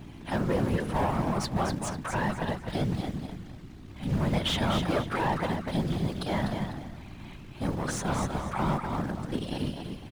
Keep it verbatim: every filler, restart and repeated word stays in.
A really form was once a private opinion, and when it shall be a private opinion again, it will solve the problem of the age.